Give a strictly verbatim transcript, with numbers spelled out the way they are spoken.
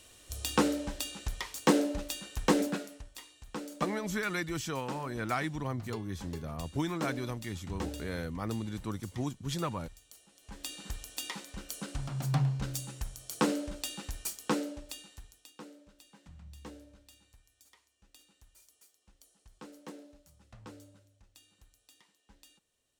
박명수의 라디오쇼, 예, 라이브로 함께하고 계십니다. 보이는 라디오도 함께 계시고, 예, 많은 분들이 또 이렇게 보, 보시나 봐요.